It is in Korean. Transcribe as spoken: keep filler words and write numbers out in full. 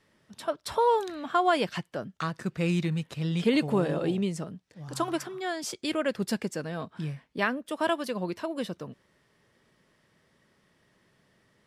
처, 처음 하와이에 갔던. 아, 그 배 이름이 갤리코. 갤리코예요. 이민선. 그러니까 천구백삼 년 일월에 도착했잖아요. 예. 양쪽 할아버지가 거기 타고 계셨던